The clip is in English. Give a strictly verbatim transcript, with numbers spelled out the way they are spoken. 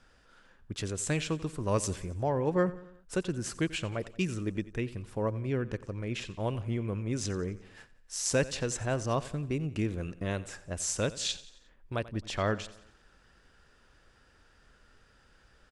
which is essential to philosophy. Moreover, such a description might easily be taken for a mere declamation on human misery, such as has often been given, and, as such, might be charged